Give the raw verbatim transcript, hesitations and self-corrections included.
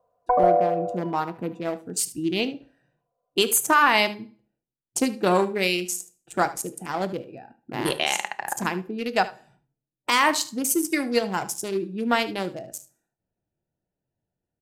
or going to a Monaco jail for speeding. It's time to go race trucks at Talladega, Max. Yeah. It's time for you to go. Ash, this is your wheelhouse, so you might know this.